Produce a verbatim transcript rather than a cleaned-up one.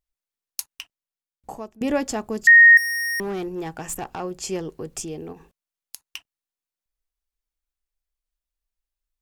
Koth biro chako ang'wen nyaka sa auchiel otieno.